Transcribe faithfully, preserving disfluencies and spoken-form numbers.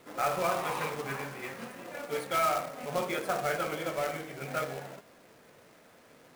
रातों रात पेशेंट को दे देती है। तो इसका बहुत ही अच्छा फायदा मिलेगा बाड़मेर की जनता को।